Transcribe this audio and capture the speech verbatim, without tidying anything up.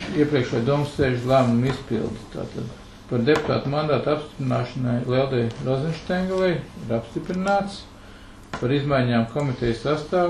Iepriekšējo domsēžu lēmumu izpildi. Tātad par deputātu mandātu apstiprināšanai Leldei Rozenšteingelei ir apstiprināts. Par izmaiņām komitejas sastāvā